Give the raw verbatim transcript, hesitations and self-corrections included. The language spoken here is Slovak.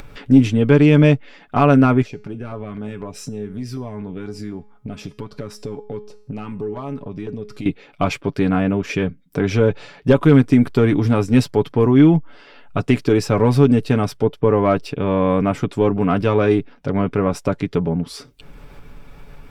Nič neberieme, ale navyše pridávame vlastne vizuálnu verziu našich podcastov od number one, od jednotky až po tie najnovšie. Takže ďakujeme tým, ktorí už nás dnes podporujú a tí, ktorí sa rozhodnete nás podporovať e, našu tvorbu naďalej, tak máme pre vás takýto bonus.